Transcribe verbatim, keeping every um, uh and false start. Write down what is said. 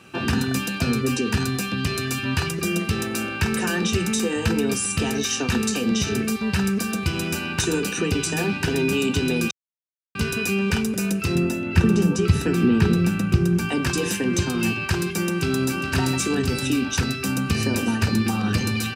the dinner. Can't you turn your scattershot attention to a printer in a new dimension? Printed differently, a different time, back to when the future felt like a mind.